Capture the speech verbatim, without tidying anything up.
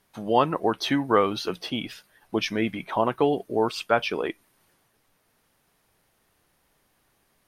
one or two rows of teeth, which may be conical or spatulate.